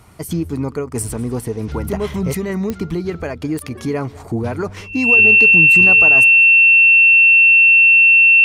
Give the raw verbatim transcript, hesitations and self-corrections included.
Así pues no creo que sus amigos se den cuenta. Este mod funciona en multiplayer para aquellos que quieran jugarlo. Igualmente funciona para